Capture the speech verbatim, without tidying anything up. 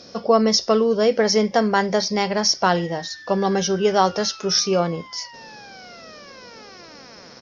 La cua més peluda i presenten bandes negres pàl·lides, com la majoria d'altres prociònids.